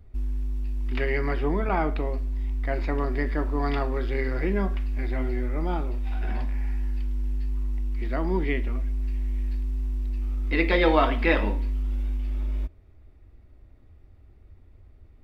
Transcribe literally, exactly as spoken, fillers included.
Yo yo me subo en el auto, que al saber que van a bolsillo y no, el sabido remado. Y está muy quieto. ¿Y de qué hay a Riquero?